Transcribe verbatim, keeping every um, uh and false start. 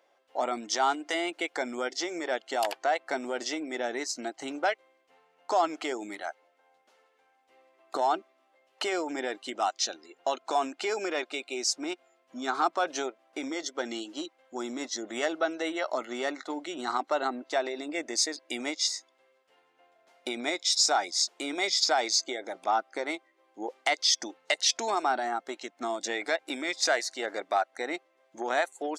और हम जानते हैं कि कन्वर्जिंग मिरर क्या होता है। Converging mirror is nothing but concave mirror. Concave mirror की बात चल रही है और कॉनकेव मिरर के केस में यहाँ पर जो इमेज बनेगी वो इमेज रियल बन रही है और रियल होगी। यहाँ पर हम क्या ले लेंगे, this is image image size. Image size की अगर बात करें वो एच टू एच टू हमारा यहाँ पे कितना हो जाएगा, इमेज साइज की अगर बात करें वो है फोर